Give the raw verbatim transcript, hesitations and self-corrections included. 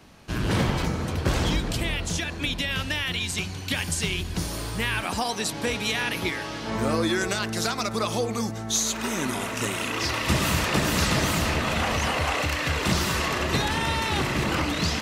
You can't shut me down that easy, Gutsy. Now to haul this baby out of here. No, you're not, because I'm going to put a whole new spin on things.